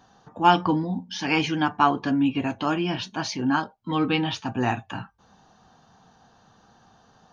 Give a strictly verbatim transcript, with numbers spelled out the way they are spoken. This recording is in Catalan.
El qual comú segueix una pauta migratòria estacional molt ben establerta.